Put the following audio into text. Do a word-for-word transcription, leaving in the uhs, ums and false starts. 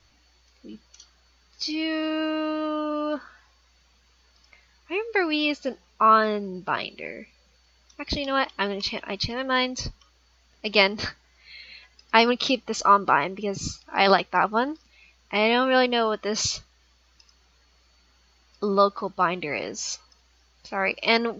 We do... I remember we used an on binder. Actually, you know what? I'm gonna change. I change my mind. Again, I'm gonna keep this on bind because I like that one. I don't really know what this local binder is. Sorry. And